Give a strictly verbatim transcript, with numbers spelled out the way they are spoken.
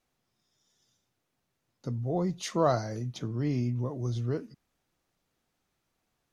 The boy tried to read what was written.